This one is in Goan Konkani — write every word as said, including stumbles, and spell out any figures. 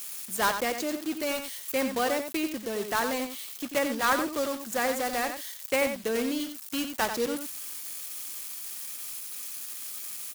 जात्याचेर कितें तें बरें पीठ दळटालें की तें लाडू करूंक जाय जाल्यार तें दळणी ती ताचेरूच